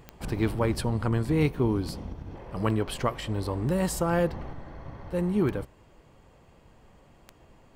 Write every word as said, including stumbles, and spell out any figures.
to give way to oncoming vehicles, and when the obstruction is on their side, then you would have